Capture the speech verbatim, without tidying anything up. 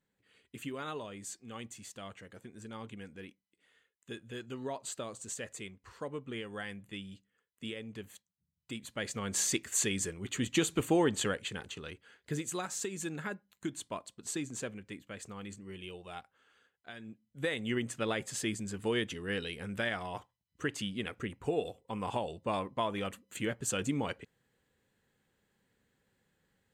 If you analyse nineties Star Trek, I think there's an argument that it, the, the the rot starts to set in probably around the the end of Deep Space Nine's sixth season, which was just before Insurrection, actually, because its last season had good spots, but season seven of Deep Space Nine isn't really all that. And then you're into the later seasons of Voyager, really, and they are pretty, you know, pretty poor on the whole, bar, bar the odd few episodes, in my opinion.